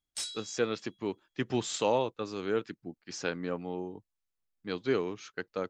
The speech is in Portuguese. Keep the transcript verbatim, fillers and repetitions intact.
as cenas tipo, tipo o Só, estás a ver? Tipo, que isso é mesmo. Meu Deus, o que é que está a